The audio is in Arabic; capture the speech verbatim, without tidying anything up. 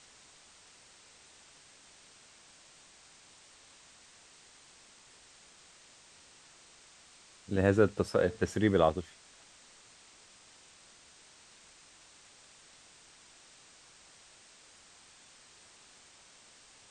لهذا التص... التسريب العاطفي.